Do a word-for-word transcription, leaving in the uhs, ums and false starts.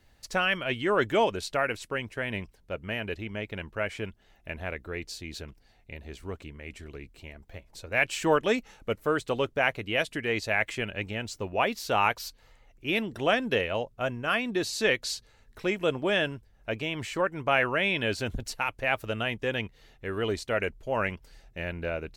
This time a year ago, the start of spring training, but man, did he make an impression and had a great season in his rookie Major League campaign. So that's shortly, but first a look back at yesterday's action against the White Sox in Glendale, a nine to six Cleveland win, a game shortened by rain as in the top half of the ninth inning it really started pouring, and uh, the